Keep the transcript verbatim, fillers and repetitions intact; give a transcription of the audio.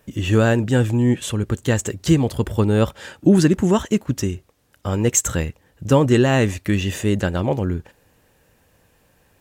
Johan, bienvenue sur le podcast Game Entrepreneur où vous allez pouvoir écouter un extrait dans des lives que j'ai fait dernièrement dans le